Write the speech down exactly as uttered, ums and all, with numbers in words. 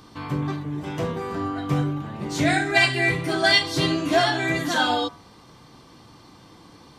Your record collection covers all.